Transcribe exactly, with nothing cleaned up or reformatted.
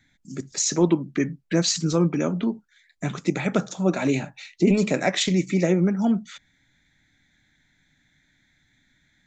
بت- بس برضه ب- بنفس النظام البلياردو. انا كنت بحب اتفرج عليها، لان كان اكشلي في لعيبه منهم